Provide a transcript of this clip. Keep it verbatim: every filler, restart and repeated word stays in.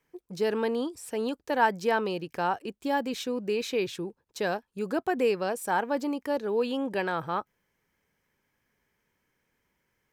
Germany, संयुक्तराज्यामेरिका इत्यादिषु देशेषु च युगपदेव सार्वजनिक रोइङ्ग् गणाः